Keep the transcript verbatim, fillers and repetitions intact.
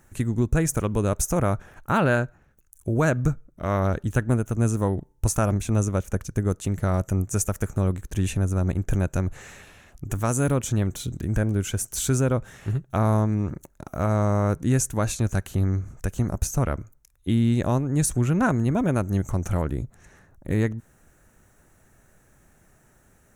jak Google Play Store albo do App Store'a, ale web, e, i tak będę to nazywał, postaram się nazywać w trakcie tego odcinka ten zestaw technologii, który dzisiaj nazywamy internetem dwa zero, czy nie wiem, czy internet już jest trzy zero, mhm. um, e, jest właśnie takim, takim App Store'em. I on nie służy nam, nie mamy nad nim kontroli. Jak